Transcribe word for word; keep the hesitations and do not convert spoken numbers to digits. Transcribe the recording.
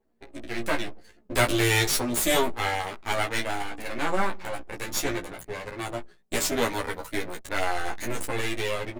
prioritario darle solución a, a la Vega de Granada, a las pretensiones de la ciudad de Granada, y así lo hemos recogido en nuestra, en nuestra ley de